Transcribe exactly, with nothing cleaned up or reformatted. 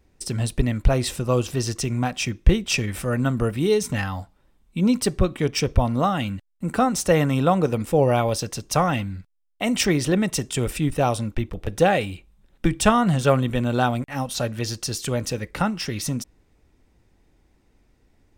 system has been in place for those visiting Machu Picchu for a number of years now. You need to book your trip online and can't stay any longer than four hours at a time. Entry is limited to a few thousand people per day. Bhutan has only been allowing outside visitors to enter the country since